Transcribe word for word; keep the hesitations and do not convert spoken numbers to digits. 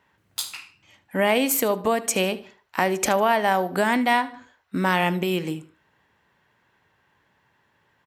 Rais Obote alitawala Uganda mara mbili.